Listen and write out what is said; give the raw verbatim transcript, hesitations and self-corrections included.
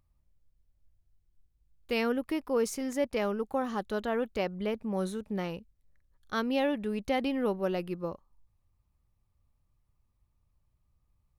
তেওঁলোকে কৈছিল যে তেওঁলোকৰ হাতত আৰু টেবলেট মজুত নাই। আমি আৰু দুইটা দিন ৰ'ব লাগিব।